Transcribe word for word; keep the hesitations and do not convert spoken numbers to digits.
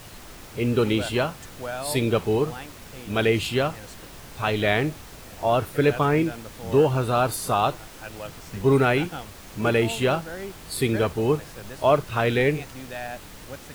Indonesia, Singapore, Malaysia, Thailand और फिलीपाइन दो हज़ार सात, ब्रुनाई, मलेशिया, सिंगापुर और थाईलैंड